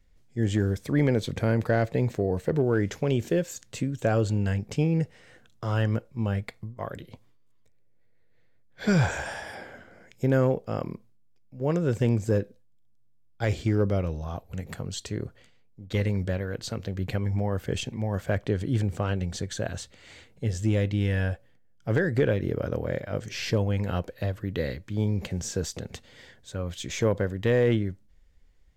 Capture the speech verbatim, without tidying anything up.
Here's your three minutes of time crafting for February twenty-fifth, two thousand nineteen. I'm Mike Vardy. You know, um, one of the things that I hear about a lot when it comes to getting better at something, becoming more efficient, more effective, even finding success, is the idea, a very good idea, by the way, of showing up every day, being consistent. So if you show up every day, you